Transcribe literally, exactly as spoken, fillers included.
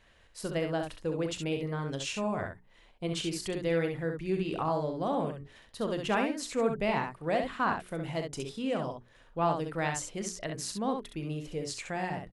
So they left the witch maiden on the shore, and she stood there in her beauty all alone, till the giant strode back, red hot from head to heel, while the grass hissed and smoked beneath his tread.